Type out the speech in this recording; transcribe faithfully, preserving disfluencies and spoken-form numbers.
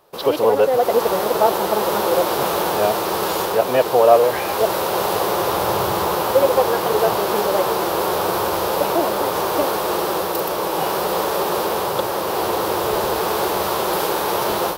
Squished a little bit. Yeah. Yeah, may have to pull it out of there. Yep.